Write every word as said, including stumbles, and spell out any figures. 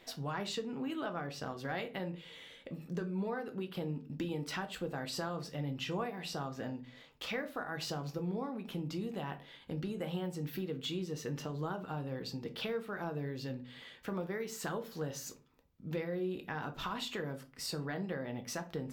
Why shouldn't we love ourselves, right? And the more that we can be in touch with ourselves and enjoy ourselves and care for ourselves, the more we can do that and be the hands and feet of Jesus and to love others and to care for others, and from a very selfless, very uh, a posture of surrender and acceptance.